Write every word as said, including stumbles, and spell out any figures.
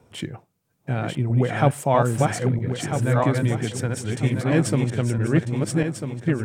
you. Uh, you know, where, how far is this going to get you? That gives me a good sense of the teams. I had someone come to me recently. Let's add some here.